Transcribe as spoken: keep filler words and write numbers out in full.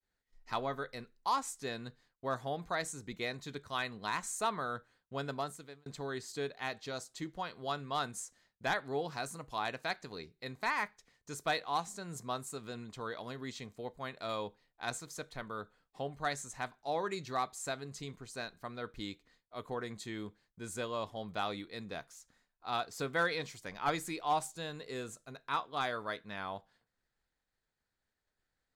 However, in Austin, where home prices began to decline last summer when the months of inventory stood at just two point one months, that rule hasn't applied effectively. In fact, despite Austin's months of inventory only reaching four point oh as of September, home prices have already dropped seventeen percent from their peak, according to the Zillow Home Value Index. Uh, so very interesting. Obviously, Austin is an outlier right now.